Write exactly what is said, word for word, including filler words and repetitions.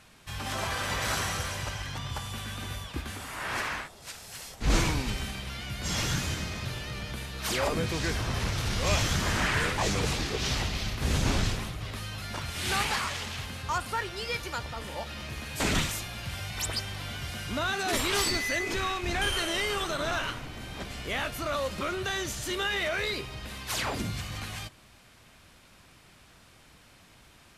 やめとけ。あなんだ、あっさり逃げちまったぞ。まだ広く戦場を見られてねえようだな。奴らを分断しちまえよい。